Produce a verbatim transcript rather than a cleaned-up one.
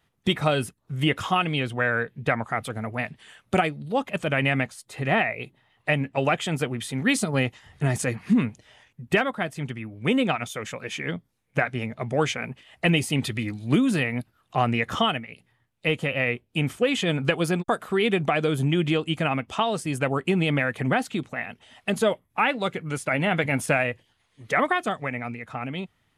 because the economy is where Democrats are going to win. But I look at the dynamics today and elections that we've seen recently, and I say, hmm, Democrats seem to be winning on a social issue, that being abortion, and they seem to be losing on the economy, a k a inflation that was in part created by those New Deal economic policies that were in the American Rescue Plan. And so I look at this dynamic and say, Democrats aren't winning on the economy.